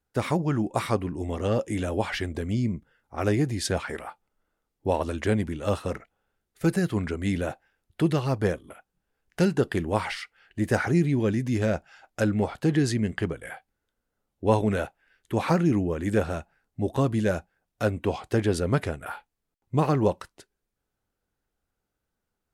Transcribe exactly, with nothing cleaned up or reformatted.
تحول أحد الأمراء إلى وحش دميم على يد ساحرة، وعلى الجانب الآخر فتاة جميلة تدعى بيل تلتقي الوحش لتحرير والدها المحتجز من قبله، وهنا تحرر والدها مقابل أن تحتجز مكانه. مع الوقت